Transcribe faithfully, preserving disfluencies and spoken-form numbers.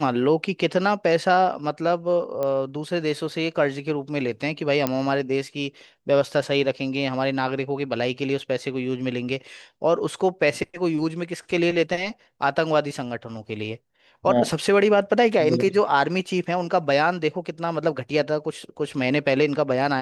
मान लो कि कितना पैसा मतलब अ, दूसरे देशों से ये कर्ज के रूप में लेते हैं कि भाई हम हमारे देश की व्यवस्था सही रखेंगे, हमारे नागरिकों की भलाई के लिए उस पैसे को यूज में लेंगे। और उसको पैसे को यूज में किसके लिए लेते हैं? आतंकवादी संगठनों के लिए। और हाँ सबसे बड़ी बात पता है क्या, इनके जो आर्मी चीफ हैं उनका बयान देखो कितना मतलब घटिया था। कुछ कुछ महीने पहले इनका बयान